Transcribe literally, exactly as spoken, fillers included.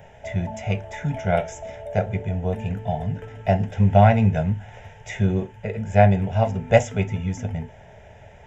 to take two drugs that we've been working on and combining them to examine how's the best way to use them in